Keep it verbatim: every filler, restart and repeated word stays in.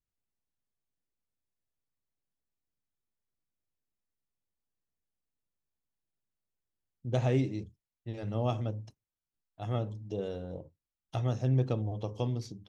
ده حقيقي. يعني هو احمد احمد آه، احمد حلمي كان متقمص